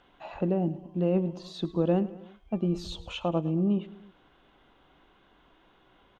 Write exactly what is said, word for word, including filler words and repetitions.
Ḥlan lɛibd n Segran ad yesseqcer di nnif.